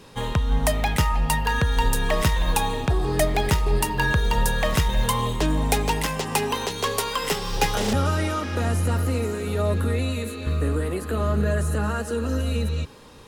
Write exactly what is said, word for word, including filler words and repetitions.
Grief, and when he's gone, better start to believe.